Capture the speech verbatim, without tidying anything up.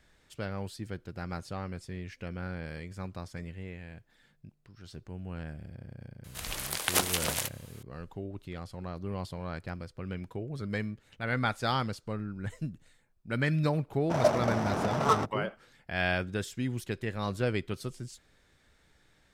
Espérant aussi, fait que t'as ta matière, mais tu sais, justement, euh, exemple, t'enseignerais, euh, je sais pas moi, euh, un, cours, euh, un cours qui est en secondaire deux, en secondaire quatre, ben c'est pas le même cours, c'est le même, la même matière, mais c'est pas le, le même nom de cours, mais c'est pas la même matière. Ouais. Euh, de suivre où ce que t'es rendu avec tout ça, tu sais.